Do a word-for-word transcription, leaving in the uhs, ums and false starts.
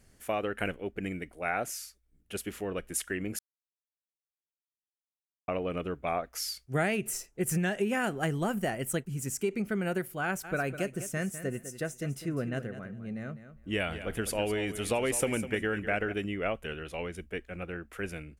father kind of opening the glass just before like the screaming bottle, another box. Right. It's not. Yeah, I love that. It's like he's escaping from another flask, but I get the sense that it's just into another one. You know? Yeah. Like there's always there's always someone bigger and badder than you out there. There's always a big another prison.